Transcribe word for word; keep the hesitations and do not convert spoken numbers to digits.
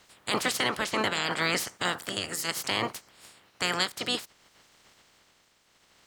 interested in pushing the boundaries of the existent. They live to be